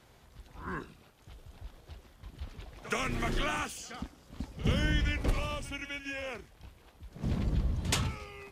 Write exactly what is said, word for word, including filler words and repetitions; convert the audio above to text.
Don McGlass! Dauðinn blasir við þér!